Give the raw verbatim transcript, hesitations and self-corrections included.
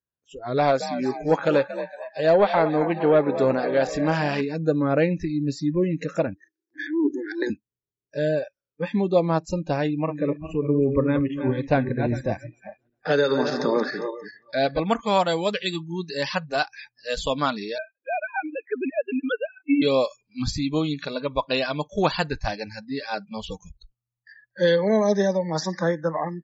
su'aalahaas iyo kuwo kale ayaa waxaa nooga jawaabi doona agaasimaha hay-adda maaraynta iyo masiibooyinka qaranka maxamuud waa mahadsan tahay mar kale kusoo dhawow barnaamijka wicitaanka dhegeystaha aad aad u mahadsantahay walaalkay bal marka hore wadciga guud ee hadda ee Soomaaliya gaar ahaan dadka bini'aadanimada iyo masiibooyinka laga baqaya ama kuwa hadda taagan haddii aad noo soo koobto ee walaal aad aad u mahadsantahay dabcan